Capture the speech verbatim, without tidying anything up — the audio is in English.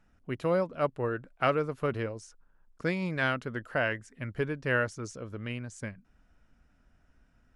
We toiled upward out of the foothills, clinging now to the crags and pitted terraces of the main ascent.